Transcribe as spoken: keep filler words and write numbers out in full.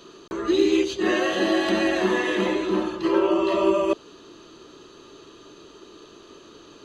Each day.